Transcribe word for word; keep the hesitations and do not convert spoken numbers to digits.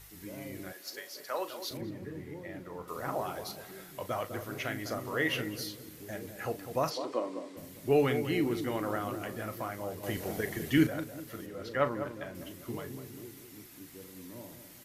the United States intelligence community and or her allies about different Chinese operations and helped bust them. Guo Wenyi was going around identifying all the people that could do that for the U S government and who might